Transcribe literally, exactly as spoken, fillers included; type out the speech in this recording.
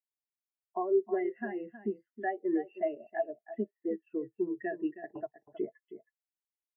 Ond mae rhai rhwystrau yn eu lle ar y prydydd rhwng Hwngari ac Austria.